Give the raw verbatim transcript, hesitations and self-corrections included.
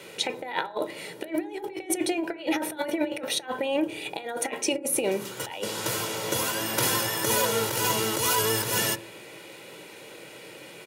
check that out. But I really hope you guys are doing great and have fun with your makeup shopping, and I'll talk to you guys soon. Bye.